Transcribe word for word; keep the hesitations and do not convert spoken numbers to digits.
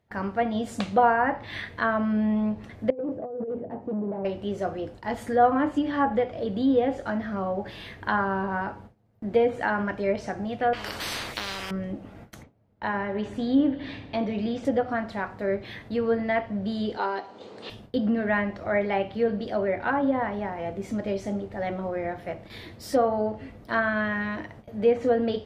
companies, but um, there is always a similarities of it. As long as you have that ideas on how uh, this uh, material submittal um, uh, receive and release to the contractor, you will not be uh, ignorant, or like you'll be aware, ah yeah yeah yeah this material submittal, I'm aware of it. So uh, this will make